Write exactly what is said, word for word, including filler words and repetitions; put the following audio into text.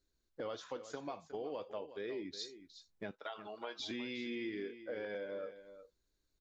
Eu acho que pode ser uma boa, talvez, entrar numa de é,